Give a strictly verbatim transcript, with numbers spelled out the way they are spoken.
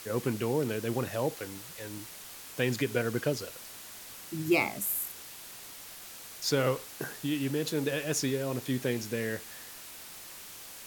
You're open door and they they wanna help and and things get better because of it. Yes. So you you mentioned E S E L and a few things there.